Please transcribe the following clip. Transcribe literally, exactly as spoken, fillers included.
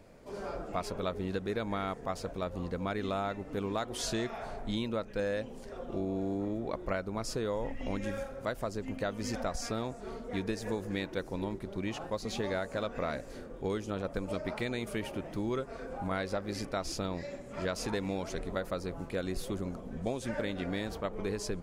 Passa pela Avenida Beira-Mar, passa pela Avenida Marilago, pelo Lago Seco e indo até o, a Praia do Maceió, onde vai fazer com que a visitação e o desenvolvimento econômico e turístico possa chegar àquela praia. Hoje nós já temos uma pequena infraestrutura, mas a visitação já se demonstra que vai fazer com que ali surjam bons empreendimentos para poder receber